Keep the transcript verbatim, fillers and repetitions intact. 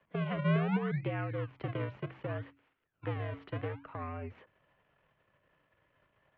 They had no more doubt as to their success than as to their cause.